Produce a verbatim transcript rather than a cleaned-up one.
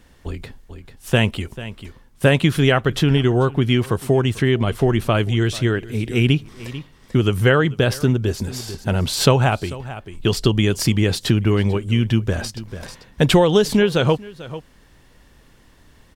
League. League. Thank you. Thank you. Thank you for the opportunity to work with you for forty-three of my forty-five years here at eight eighty. You're the very best in the business, and I'm so happy you'll still be at C B S two doing what you do best. And to our listeners, I hope...